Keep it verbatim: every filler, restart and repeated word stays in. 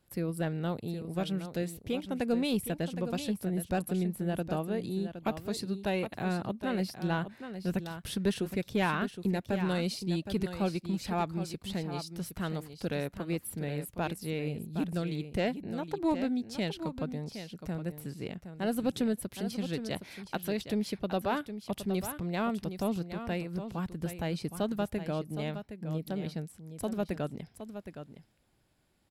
ze mną i uważam, że to jest piękno tego miejsca też, bo Waszyngton jest bardzo międzynarodowy i łatwo się tutaj odnaleźć dla, dla takich przybyszów jak ja i na pewno jeśli kiedykolwiek musiałabym się przenieść do Stanów, który powiedzmy jest bardziej jednolity, no to byłoby mi ciężko podjąć tę decyzję. Ale zobaczymy, co przyniesie życie. A co jeszcze mi się podoba, o czym nie wspomniałam, to to, że tutaj wypłaty dostaje się co dwa tygodnie, nie co miesiąc, co dwa tygodnie.